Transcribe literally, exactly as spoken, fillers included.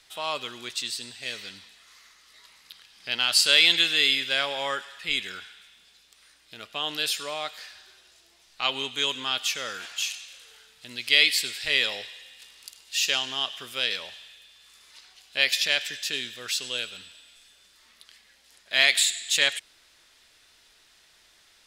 Father which is in heaven. And I say unto thee, thou art Peter, and upon this rock I will build my church, and the gates of hell shall not prevail. Acts chapter two, verse eleven. Acts chapter